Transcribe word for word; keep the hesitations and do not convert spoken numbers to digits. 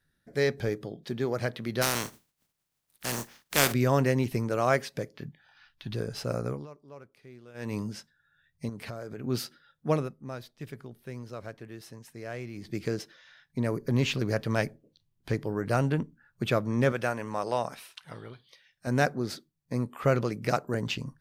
their people to do what had to be done and go beyond anything that I expected to do. So there were a lot, lot of key learnings in COVID. It was one of the most difficult things I've had to do since the eighties because, you know, initially we had to make people redundant, which I've never done in my life. Oh, really? And that was incredibly gut-wrenching.